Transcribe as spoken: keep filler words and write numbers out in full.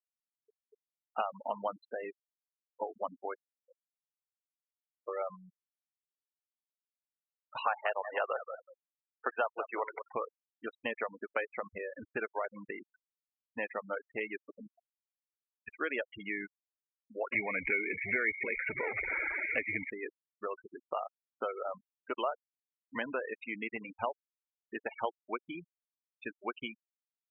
um, on one save or one voice for um, a hi-hat on the other. For example, if you wanted to put your snare drum with your bass drum here, instead of writing these snare drum notes here, you put them. It's really up to you what you want to do. It's very flexible. As you can see, it's relatively fast. So um, good luck. Remember, if you need any help, there's a help wiki, which is wiki